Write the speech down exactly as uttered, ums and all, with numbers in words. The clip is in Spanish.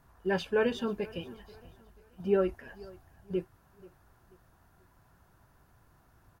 Las flores son pequeñas, dioicas, de